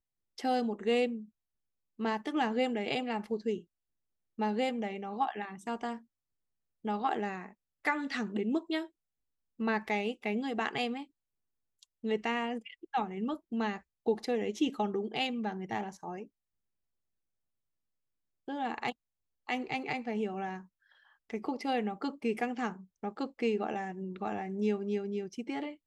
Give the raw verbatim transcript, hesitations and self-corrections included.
chơi một game, mà tức là game đấy em làm phù thủy, mà game đấy nó gọi là sao ta, nó gọi là căng thẳng đến mức nhá, mà cái cái người bạn em ấy, người ta diễn tỏ đến mức mà cuộc chơi đấy chỉ còn đúng em và người ta là sói. Tức là anh anh anh anh phải hiểu là cái cuộc chơi nó cực kỳ căng thẳng, nó cực kỳ gọi là gọi là nhiều nhiều nhiều chi tiết ấy.